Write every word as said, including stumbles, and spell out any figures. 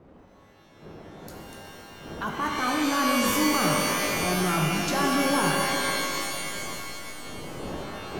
Àpáta ńlá ni Zuma, ọ̀nà Àbújá ló wà.